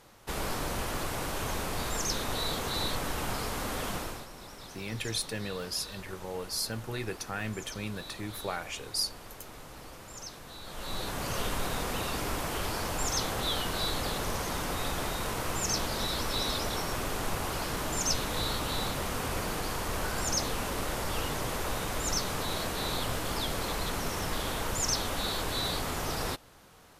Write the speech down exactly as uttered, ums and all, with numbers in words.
The interstimulus interval is simply the time between the two flashes.